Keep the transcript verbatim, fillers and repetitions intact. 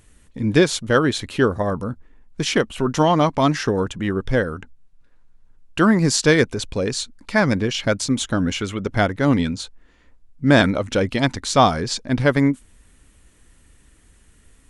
In this very secure harbor, the ships were drawn up on shore to be repaired. During his stay at this place, Cavendish had some skirmishes with the Patagonians, men of gigantic size and having